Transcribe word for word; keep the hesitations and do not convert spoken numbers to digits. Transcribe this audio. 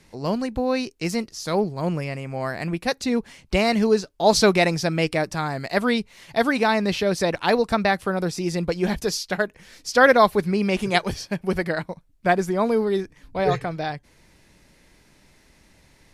Lonely Boy isn't so lonely anymore. And we cut to Dan, who is also getting some makeout time. Every every guy in the show said, I will come back for another season, but you have to start start it off with me making out with with a girl. That is the only way I'll come back.